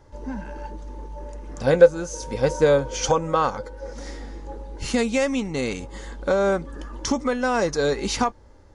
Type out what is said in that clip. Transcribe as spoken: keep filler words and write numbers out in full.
Nein, das ist, wie heißt der? Sean Mark. Ja, Jemine, äh, tut mir leid, äh, ich hab